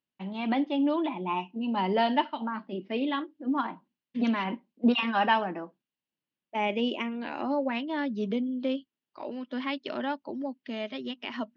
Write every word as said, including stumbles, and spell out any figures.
Bạn nghe bánh tráng nướng Đà Lạt nhưng mà lên đó không ăn thì phí lắm, đúng rồi. Ừm. Nhưng mà đi ăn ở đâu là được? Bà đi ăn ở quán, ơ, dì Đinh đi, cũng tui thấy chỗ đó cũng ô kê đó, giá cả hợp